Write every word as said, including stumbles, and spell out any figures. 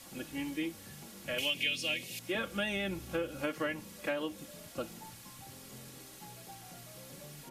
in the community. And one girl's like, yep, me and her, her friend, Caleb. Like,